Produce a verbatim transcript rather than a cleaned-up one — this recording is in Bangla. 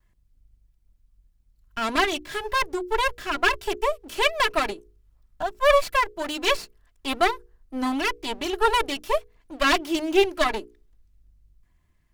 আমার এখানকার দুপুরের খাবার খেতে ঘেন্না করে। অপরিষ্কার পরিবেশ এবং নোংরা টেবিলগুলো দেখে গা ঘিনঘিন করে।